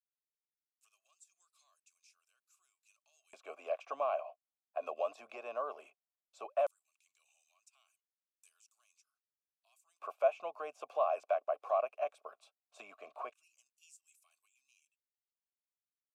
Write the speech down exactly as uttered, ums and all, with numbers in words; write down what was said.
For the ones who work hard to ensure their crew can always go the extra mile, and the ones who get in early so everyone can go home on time, there's Grainger, offering professional-grade supplies backed by product experts so you can quickly and easily find what you need.